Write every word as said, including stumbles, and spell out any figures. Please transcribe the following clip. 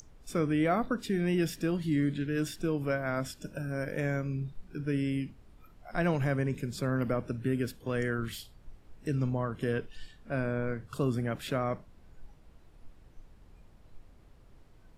So the opportunity is still huge. It is still vast, uh, and the I don't have any concern about the biggest players in the market uh, closing up shop.